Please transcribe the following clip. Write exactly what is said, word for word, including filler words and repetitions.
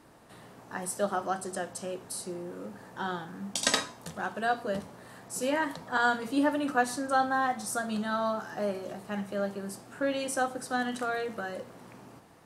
I still have lots of duct tape to um, wrap it up with. So yeah, um, if you have any questions on that, just let me know. I, I kind of feel like it was pretty self-explanatory, but